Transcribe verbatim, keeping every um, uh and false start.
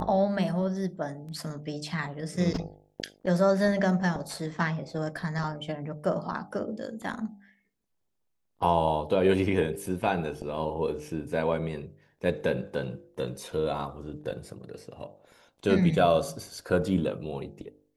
欧美或日本什么比起来，就是有时候甚至跟朋友吃饭也是会看到有些人就各花各的这样。哦，对啊，尤其可能吃饭的时候，或者是在外面在等等等车啊，或是等什么的时候，就比较科技冷漠一点。